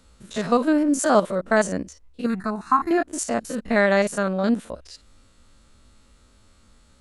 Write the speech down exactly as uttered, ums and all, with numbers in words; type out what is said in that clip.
If Jehovah himself were present, he would go hopping up the steps of paradise on one foot.